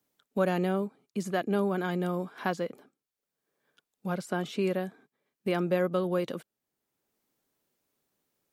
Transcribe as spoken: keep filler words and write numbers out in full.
What I know is that no one I know has it. Warsan Shire, the unbearable weight of